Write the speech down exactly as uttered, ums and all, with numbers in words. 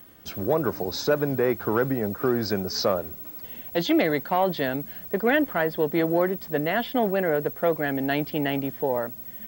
This wonderful seven-day Caribbean cruise in the sun. As you may recall, Jim, the grand prize will be awarded to the national winner of the program in nineteen ninety-four.